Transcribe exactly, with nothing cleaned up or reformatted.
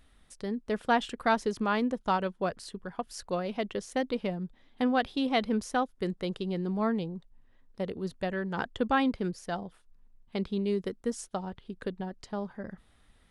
There flashed across his mind the thought of what Serpuhovskoy had just said to him, and what he had himself been thinking in the morning, that it was better not to bind himself, and he knew that this thought he could not tell her.